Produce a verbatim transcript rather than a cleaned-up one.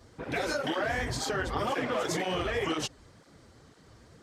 Das Brags Church, man, I'm not going